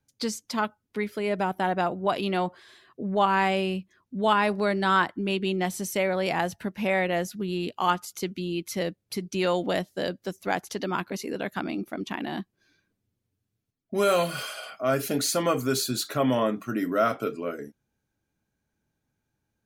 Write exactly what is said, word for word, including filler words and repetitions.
just talk briefly about that, about what, you know, why why we're not maybe necessarily as prepared as we ought to be to to deal with the, the threats to democracy that are coming from China? Well, I think some of this has come on pretty rapidly.